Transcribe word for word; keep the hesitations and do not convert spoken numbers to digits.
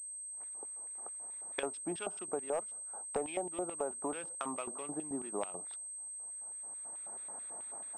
Els pisos superiors tenien dues obertures amb balcons individuals.